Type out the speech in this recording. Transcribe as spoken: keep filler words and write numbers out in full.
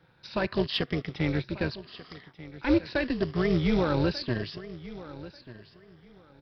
Cycled shipping containers because I'm excited to bring you, our listeners,